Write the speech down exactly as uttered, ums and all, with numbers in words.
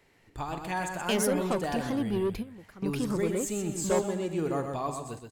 এজন শক্তিশালী বিৰোধীৰ মুখামুখি হ'বলৈ